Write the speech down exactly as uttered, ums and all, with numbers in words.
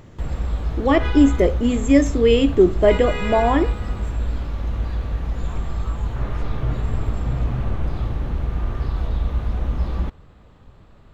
What is the easiest way to Bedok Mall?